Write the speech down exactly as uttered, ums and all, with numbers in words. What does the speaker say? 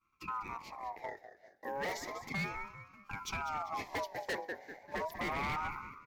The rest of the time,